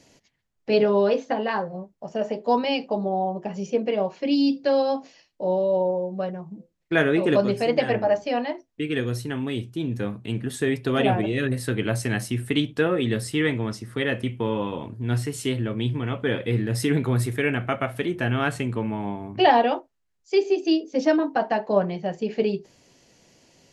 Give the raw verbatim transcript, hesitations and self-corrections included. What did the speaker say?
pero es salado, o sea, se come como casi siempre o frito o bueno, Claro, vi que o lo con diferentes cocinan, preparaciones. vi que lo cocinan muy distinto. E incluso he visto varios Claro. videos de eso que lo hacen así frito y lo sirven como si fuera tipo, no sé si es lo mismo, ¿no? Pero eh, lo sirven como si fuera una papa frita, ¿no? Hacen como... Claro, sí, sí, sí, se llaman patacones, así fritos.